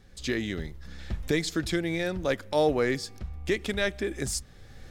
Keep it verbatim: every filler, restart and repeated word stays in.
Jay Ewing. Thanks for tuning in. Like always, get connected and